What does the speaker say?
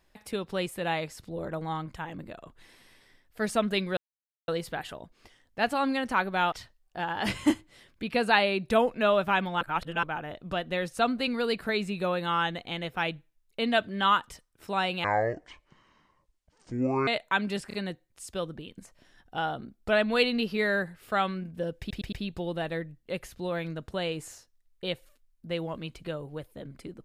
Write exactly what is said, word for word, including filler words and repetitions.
to a place that I explored a long time ago for something really, really special. That's all I'm going to talk about uh, because I don't know if I'm allowed to talk about it, but there's something really crazy going on, and if I end up not flying out for it, I'm just going to spill the beans. Um, but I'm waiting to hear from the pe- people that are exploring the place if they want me to go with them to the